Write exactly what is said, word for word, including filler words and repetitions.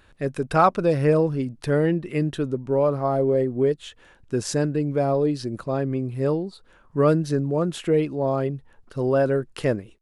At the top of the hill he turned into the broad highway which, descending valleys and climbing hills, runs in one straight line to Letterkenny.